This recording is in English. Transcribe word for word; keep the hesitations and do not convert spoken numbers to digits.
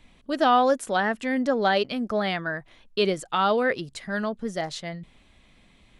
With all its laughter and delight and glamour, it is our eternal possession.